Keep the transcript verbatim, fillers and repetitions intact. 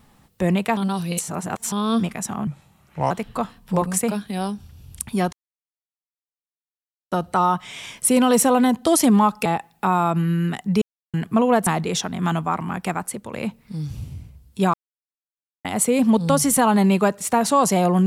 pönikä, on ohi. Mikä se on? Laatikko, boksi. Joo. Ja tota, siinä oli sellainen tosi makea, um, Dijon, mä luulen, että tämä Dijon, mä en ole varma, kevätsipulia. Mm. Ja mutta mm. tosi sellainen, että sitä soosia ei ollut